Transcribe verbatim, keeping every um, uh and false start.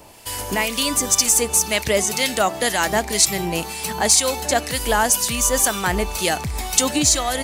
उन्नीस सौ छियासठ में प्रेसिडेंट डॉक्टर राधाकृष्णन ने अशोक चक्र क्लास थ्री से सम्मानित किया, जो कि शौर्य